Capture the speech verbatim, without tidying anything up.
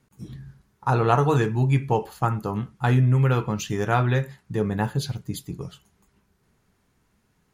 A lo largo de Boogie Pop Phantom hay un número considerable de homenajes artísticos.